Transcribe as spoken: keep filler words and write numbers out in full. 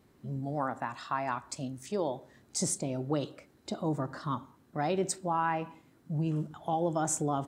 more of that high-octane fuel to stay awake, to overcome, right? It's why we, all of us love